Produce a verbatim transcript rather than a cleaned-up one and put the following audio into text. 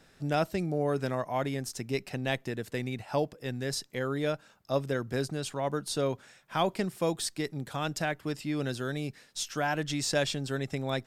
Nothing more than our audience to get connected if they need help in this area of their business, Robert. So how can folks get in contact with you? And is there any strategy sessions or anything like